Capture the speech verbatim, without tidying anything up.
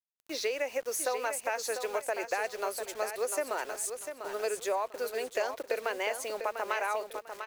ligeira redução nas taxas de mortalidade nas últimas duas semanas. O número de óbitos, no entanto, permanece em um patamar alto.